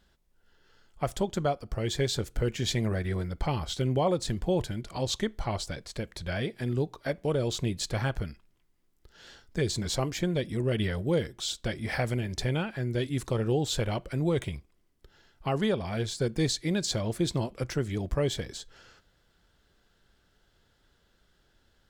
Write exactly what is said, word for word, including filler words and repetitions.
I've talked about the process of purchasing a radio in the past, and while it's important, I'll skip past that step today and look at what else needs to happen. There's an assumption that your radio works, that you have an antenna and that you've got it all set up and working. I realise that this in itself is not a trivial process.